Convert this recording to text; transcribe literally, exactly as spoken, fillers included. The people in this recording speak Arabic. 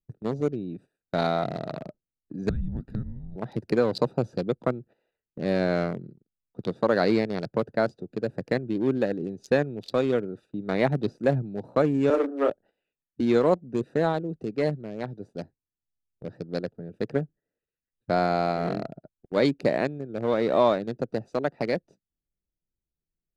وجهة نظري ف زي ما كان واحد كده وصفها سابقًا، آمم، كنت باتفرّج عليه يعني على podcast وكده، فكان بيقول الإنسان مسيّر فيما يحدث له، مخيّر في رَد فعله تجاه ما يحدث له، واخد بالك من الفكرة؟ ف إمم. وَيْكأن اللي هو إيه، آه، إن أنت بتحصل لك حاجات